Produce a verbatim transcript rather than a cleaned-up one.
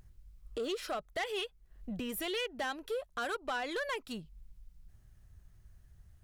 এই সপ্তাহে ডিজেলের দাম কি আরও বাড়ল নাকি?